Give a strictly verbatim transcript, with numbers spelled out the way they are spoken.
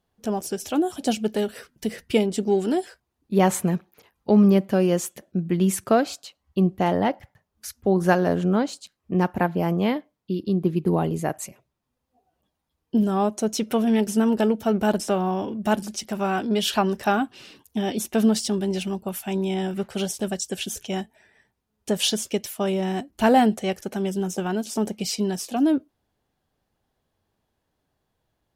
te mocne strony, chociażby tych, tych pięć głównych? Jasne. U mnie to jest bliskość, intelekt, współzależność, naprawianie i indywidualizacja. No, to ci powiem, jak znam Galupa, bardzo, bardzo ciekawa mieszanka i z pewnością będziesz mogła fajnie wykorzystywać te wszystkie, te wszystkie twoje talenty, jak to tam jest nazywane. To są takie silne strony.